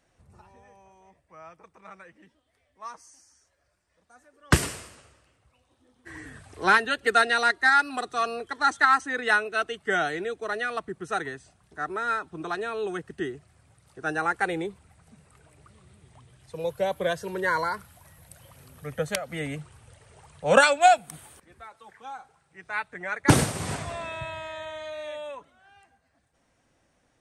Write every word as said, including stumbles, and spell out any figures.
Oh, banter tenan iki. Las. Kertasnya, Bro. Lanjut kita nyalakan mercon kertas kasir yang ketiga. Ini ukurannya lebih besar, guys. Karena buntelannya luwih gede. Kita nyalakan ini. Semoga berhasil menyala. Bledosnya piye iki? Ora umum. Kita coba, kita dengarkan. Oh.